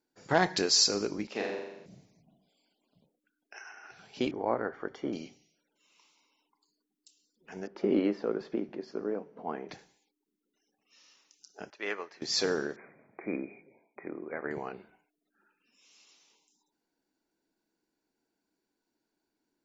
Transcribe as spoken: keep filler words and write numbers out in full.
practice so that we can heat water for tea. And the tea, so to speak, is the real point. Uh, to be able to serve tea to everyone.